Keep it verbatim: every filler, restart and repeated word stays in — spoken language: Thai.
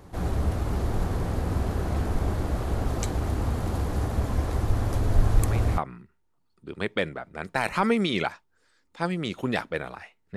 ไม่ทำหรือไม่เป็นแบบนั้นแต่ถ้าไม่มีล่ะถ้าไม่มีคุณอยากเป็นอะไร